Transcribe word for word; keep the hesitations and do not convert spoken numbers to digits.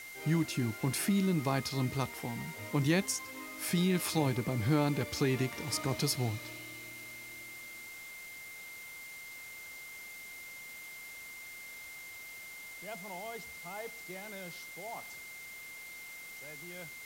YouTube und vielen weiteren Plattformen. Und jetzt viel Freude beim Hören der Predigt aus Gottes Wort. Wer von euch treibt gerne Sport? Seid ihr